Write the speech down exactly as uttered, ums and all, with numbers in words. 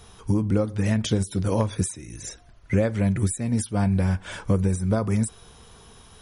who blocked the entrance to the offices. Reverend Hussein Swanda of the Zimbabwe